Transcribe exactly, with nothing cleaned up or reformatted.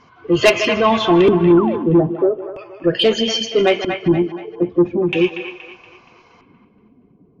Les accidents sont légion et la flotte doit quasi systématiquement être changée